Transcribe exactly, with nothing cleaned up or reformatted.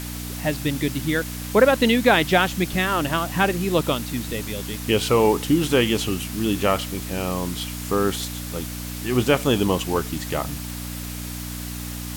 has been good to hear. What about the new guy, Josh McCown? How how did he look on Tuesday, B L G? Yeah, so Tuesday, I guess, was really Josh McCown's first, like, it was definitely the most work he's gotten.